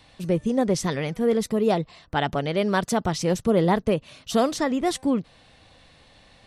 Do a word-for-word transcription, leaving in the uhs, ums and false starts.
vecino de San Lorenzo del Escorial para poner en marcha paseos por el arte. Son salidas culturales